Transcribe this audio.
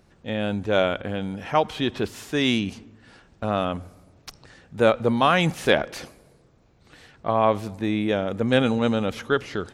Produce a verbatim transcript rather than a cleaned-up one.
and uh, and helps you to see um, the the mindset of the uh, the men and women of Scripture.